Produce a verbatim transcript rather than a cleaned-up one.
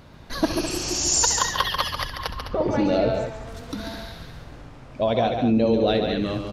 Oh my God. Oh, I got no light ammo.